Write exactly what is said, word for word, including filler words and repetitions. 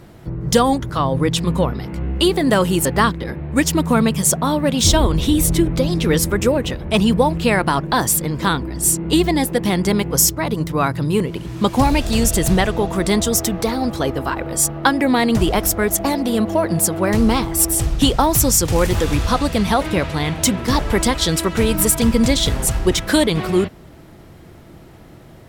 Don't call Rich McCormick. Even though he's a doctor, Rich McCormick has already shown he's too dangerous for Georgia, and he won't care about us in Congress. Even as the pandemic was spreading through our community, McCormick used his medical credentials to downplay the virus, undermining the experts and the importance of wearing masks. He also supported the Republican healthcare plan to gut protections for pre-existing conditions, which could include